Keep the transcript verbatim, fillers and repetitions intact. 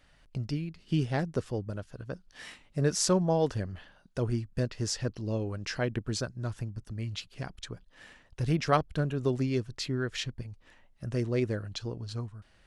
Indeed, he had the full benefit of it, and it so mauled him, though he bent his head low and tried to present nothing but the mangy cap to it, that he dropped under the lee of a tier of shipping, and they lay there until it was over.